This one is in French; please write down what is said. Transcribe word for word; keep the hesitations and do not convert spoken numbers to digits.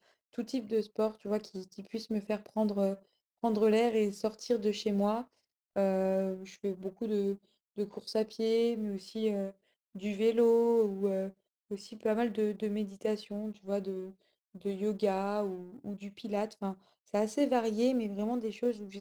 tout type de sport, tu vois, qui qui puisse me faire prendre, heu, prendre l'air et sortir de chez moi. Heu, je fais beaucoup de de courses à pied, mais aussi, heu, du vélo ou, heu, aussi pas mal de de méditation, tu vois, de de yoga ou ou du pilates. Enfin, c'est assez varié, mais vraiment des choses où j'ai